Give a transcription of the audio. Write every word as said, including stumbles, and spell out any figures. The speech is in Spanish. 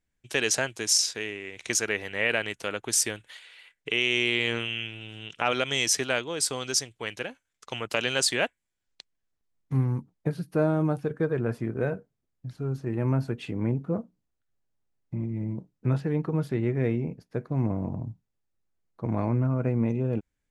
interesantes eh, que se regeneran y toda la cuestión. Em, háblame de ese lago, ¿eso dónde se encuentra? ¿Como tal en la ciudad? Mm, eso está más cerca de la ciudad. Eso se llama Xochimilco. Eh, no sé bien cómo se llega ahí. Está como, como a una hora y media de